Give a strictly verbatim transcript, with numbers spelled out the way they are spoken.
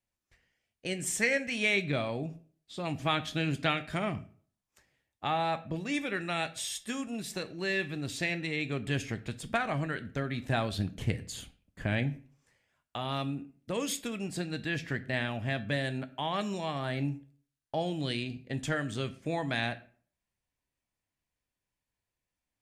In San Diego, it's on fox news dot com. Uh, believe it or not, students that live in the San Diego district, it's about one hundred thirty thousand kids, okay? Um, those students in the district now have been online only in terms of format